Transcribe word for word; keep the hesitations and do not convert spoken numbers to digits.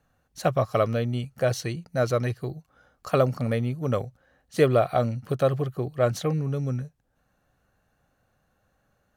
साफा खालामनायनि गासै नाजानायखौ खालामखांनायनि उनाव जेब्ला आं फोथारफोरखौ रानस्राव नुनो मोनो।